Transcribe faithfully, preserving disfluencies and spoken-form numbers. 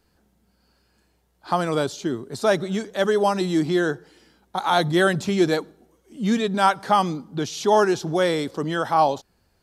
How many know that's true? It's like you, every one of you here, I, I guarantee you that you did not come the shortest way from your house